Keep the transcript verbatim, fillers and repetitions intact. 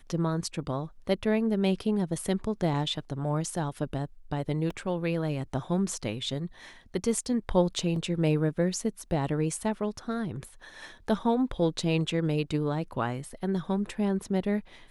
demonstrable that during the making of a simple dash of the Morse alphabet by the neutral relay at the home station, the distant pole changer may reverse its battery several times. The home pole changer may do likewise, and the home transmitter